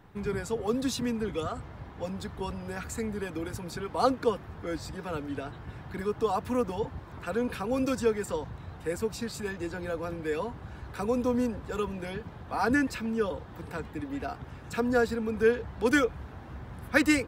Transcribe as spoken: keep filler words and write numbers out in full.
전에서 원주 시민들과 원주권의 학생들의 노래 솜씨를 마음껏 보여주시기 바랍니다. 그리고 또 앞으로도 다른 강원도 지역에서 계속 실시될 예정이라고 하는데요. 강원도민 여러분들 많은 참여 부탁드립니다. 참여하시는 분들 모두 화이팅!